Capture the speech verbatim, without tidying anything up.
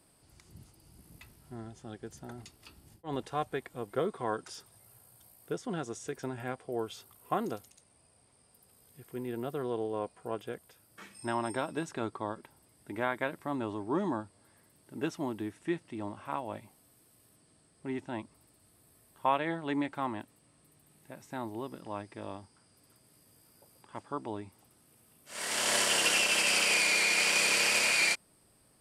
Uh, that's not a good sign. On the topic of go-karts, this one has a six and a half horse Honda. If we need another little uh, project. Now when I got this go-kart, the guy I got it from, there was a rumor that this one would do fifty on the highway. What do you think? Hot air? Leave me a comment. That sounds a little bit like uh, hyperbole.